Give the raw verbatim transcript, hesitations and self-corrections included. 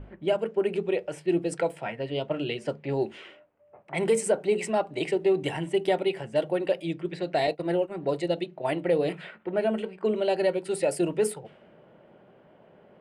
यहाँ पर पूरे के पूरे अस्सी रुपये का फ़ायदा जो यहाँ पर ले सकते हो। एंड गाइस इस एप्लीकेशन में आप देख सकते हो ध्यान से कि यहाँ पर एक हज़ार कॉइन का एक रुपीस होता है। तो मेरे वॉलेट में बहुत ज़्यादा अभी कॉइन पड़े हुए हैं, तो मेरा मतलब कि कुल मिलाकर यहाँ पर एक सौ छियासी रुपये